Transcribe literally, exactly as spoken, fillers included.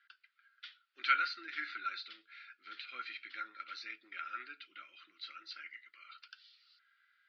Unterlassene Hilfeleistung wird häufig begangen, aber selten geahndet oder auch nur zur Anzeige gebracht.